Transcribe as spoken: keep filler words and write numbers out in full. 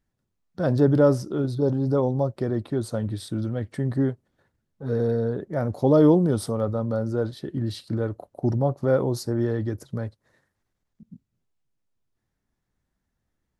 Bence biraz özverili de olmak gerekiyor sanki sürdürmek. Çünkü e, yani kolay olmuyor sonradan benzer şey, ilişkiler kurmak ve o seviyeye getirmek.